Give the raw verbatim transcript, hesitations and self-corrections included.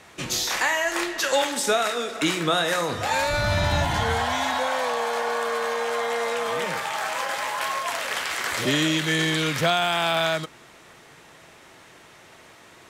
And also email. Email time.